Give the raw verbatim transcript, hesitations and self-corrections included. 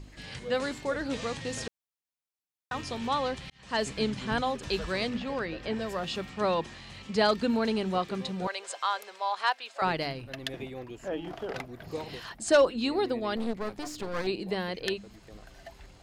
The reporter who broke this story, Council Mueller, has impaneled a grand jury in the Russia probe. Del, good morning and welcome to Mornings on the Mall. Happy Friday. Hey, you too. So you were the one who broke the story that a